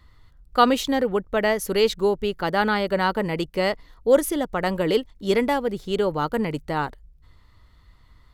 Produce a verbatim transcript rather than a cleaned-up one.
Commissioner உட்பட சுரேஷ் கோபி கதாநாயகனாக நடிக்க ஒரு சில படங்களில் இரண்டாவது ஹீரோவாக நடித்தார்.